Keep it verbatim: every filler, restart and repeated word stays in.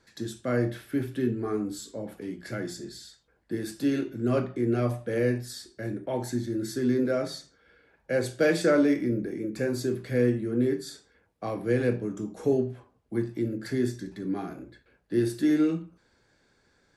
Despite fifteen months of a crisis, there's still not enough beds and oxygen cylinders, especially in the intensive care units, available to cope with increased demand. There's still